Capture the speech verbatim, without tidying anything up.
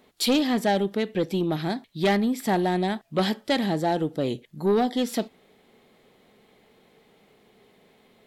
छह हजार रूपए प्रति माह यानी सालाना बहत्तर हजार रूपए। गोवा के सब